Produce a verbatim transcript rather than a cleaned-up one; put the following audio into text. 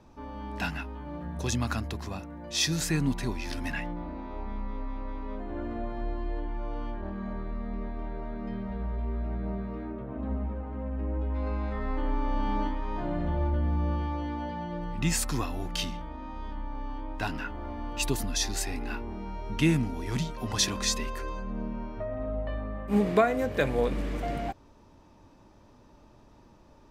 だが小島監督は修正の手を緩めない。リスクは大きい。だが一つの修正がゲームをより面白くしていく。場合によってはもう